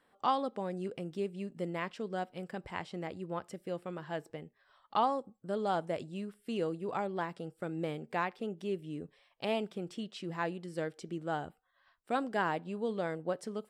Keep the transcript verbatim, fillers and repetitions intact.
all up on you and give you the natural love and compassion that you want to feel from a husband. All the love that you feel you are lacking from men, God can give you and can teach you how you deserve to be loved. From God, you will learn what to look